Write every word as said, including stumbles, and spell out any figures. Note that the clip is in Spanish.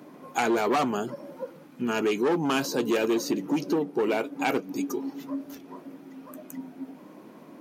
Alabama navegó más allá del Circuito Polar Ártico.